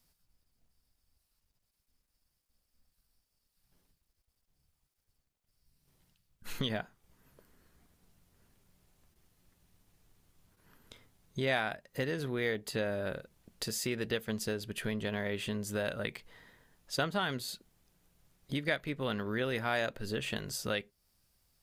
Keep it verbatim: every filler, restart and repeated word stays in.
Yeah. Yeah, it is weird to to see the differences between generations that like sometimes you've got people in really high up positions like